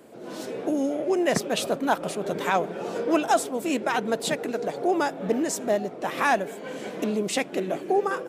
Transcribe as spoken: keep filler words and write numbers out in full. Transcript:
والناس باش تتناقش وتتحاور. والأصل فيه بعد ما تشكلت الحكومة بالنسبة للتحالف اللي مشكل الحكومة